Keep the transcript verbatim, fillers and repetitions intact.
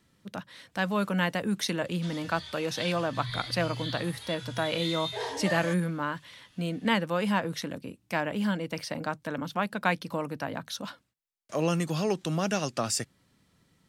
Tai voiko näitä yksilöihminen katsoa, jos ei ole vaikka seurakuntayhteyttä tai ei ole sitä ryhmää, niin näitä voi ihan yksilökin käydä ihan itsekseen katselemassa, vaikka kaikki kolmekymmentä jaksoa. Ollaan niin kuin haluttu madaltaa se